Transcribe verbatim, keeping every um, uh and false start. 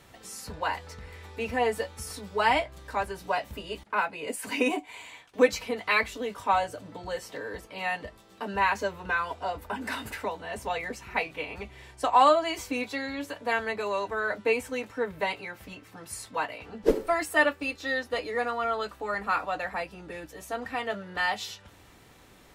sweat, because sweat causes wet feet, obviously, which can actually cause blisters and a massive amount of uncomfortableness while you're hiking. So all of these features that I'm going to go over basically prevent your feet from sweating. The first set of features that you're going to want to look for in hot weather hiking boots is some kind of mesh